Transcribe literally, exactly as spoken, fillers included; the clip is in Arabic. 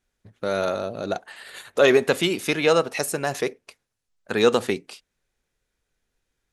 فلا. طيب انت في في رياضة بتحس انها فيك، رياضة فيك؟